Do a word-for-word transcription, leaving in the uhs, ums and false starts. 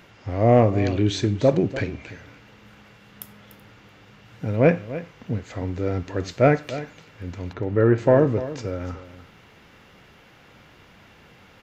Ah, the elusive double pink. Anyway, we found the parts back. They don't go very far, but uh,